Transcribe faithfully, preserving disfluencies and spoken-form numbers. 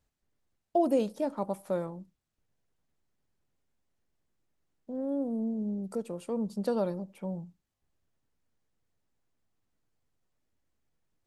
어, 네, 이케아 가봤어요. 음, 음, 그죠. 쇼룸 진짜 잘해놨죠.